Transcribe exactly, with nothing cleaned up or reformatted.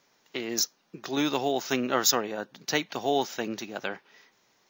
is glue the whole thing, or sorry, uh, tape the whole thing together